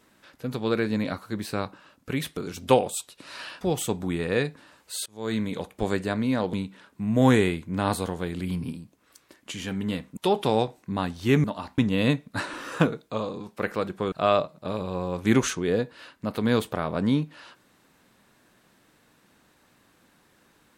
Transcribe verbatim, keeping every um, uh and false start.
Tento podriadený ako keby sa príliš dosť pôsobuje svojimi odpovediami alebo mojej názorovej línii. Čiže mne. Toto ma jemno a mne v preklade povedal, a, a, vyrušuje na tom jeho správaní.